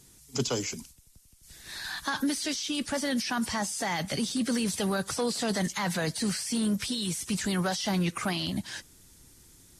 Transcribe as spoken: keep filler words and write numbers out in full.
invitation. Uh, Mister Xi, President Trump has said that he believes that we're closer than ever to seeing peace between Russia and Ukraine.